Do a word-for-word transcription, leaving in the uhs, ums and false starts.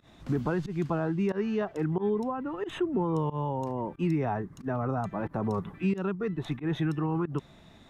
Me parece que para el día a día el modo urbano es un modo ideal, la verdad, para esta moto. Y de repente, si querés en otro momento